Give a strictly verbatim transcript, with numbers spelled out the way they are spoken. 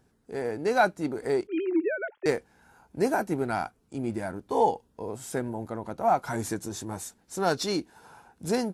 えー、ネガティブ、えー、ネガティブな意味であると専門家の方は解説します。すなわち全